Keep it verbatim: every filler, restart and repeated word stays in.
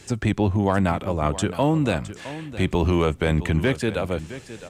of people who are not allowed to own them, people who have been convicted of a